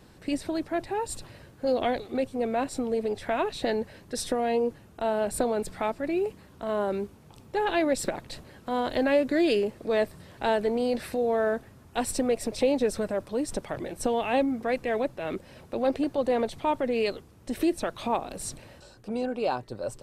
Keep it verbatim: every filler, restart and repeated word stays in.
peacefully protest, who aren't making a mess and leaving trash and destroying uh, someone's property. Um, that I respect. Uh, and I agree with uh, the need for us to make some changes with our police department. So I'm right there with them. But when people damage property, it defeats our cause. Community activist